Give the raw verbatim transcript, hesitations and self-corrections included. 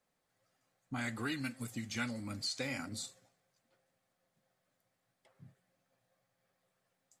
My agreement with you gentlemen stands.